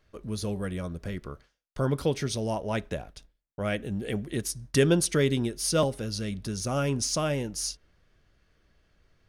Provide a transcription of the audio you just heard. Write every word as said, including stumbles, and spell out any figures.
was already on the paper. Permaculture is a lot like that, right? And, and it's demonstrating itself as a design science